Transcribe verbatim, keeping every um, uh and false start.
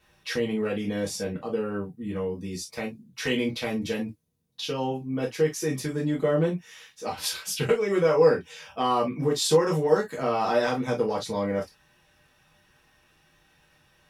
training readiness and other, you know, these ten, training tangential metrics into the new Garmin. So I'm struggling with that word, um, which sort of work. Uh, I haven't had the watch long enough